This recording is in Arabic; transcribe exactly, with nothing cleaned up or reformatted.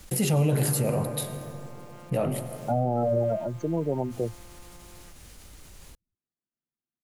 عرفتش هقول لك اختيارات. يلا. آه ألفين وتمنتاشر.